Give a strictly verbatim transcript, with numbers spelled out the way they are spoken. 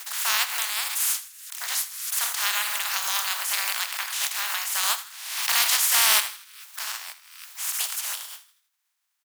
five minutes, or just some time, I don't even know how long I was there, I didn't like actually time myself, and I just said, God, speak to me.